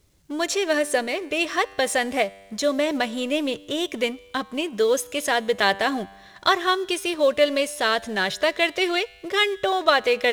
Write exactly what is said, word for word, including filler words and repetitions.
मुझे वह समय बेहद पसंद है जो मैं महीने में एक दिन अपने दोस्त के साथ बिताता हूँ और हम किसी होटल में साथ नाश्ता करते हुए घंटों बातें करते हैं।